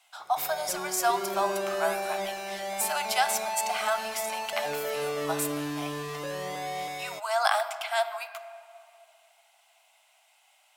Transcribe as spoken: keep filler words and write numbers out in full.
often as a result of old programming, so adjustments to how you think and feel must be made. You will and can reproduce